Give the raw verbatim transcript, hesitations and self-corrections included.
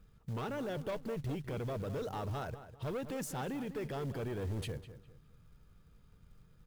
મારા લેપટોપને ઠીક કરવા બદલ આભાર. હવે તે સારી રીતે કામ કરી રહ્યું છે.